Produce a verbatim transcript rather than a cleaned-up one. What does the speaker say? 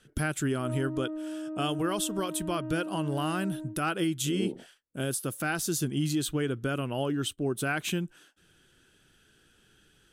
Patreon here, but uh, we're also brought to you by bet online dot a g. Uh, it's the fastest and easiest way to bet on all your sports action.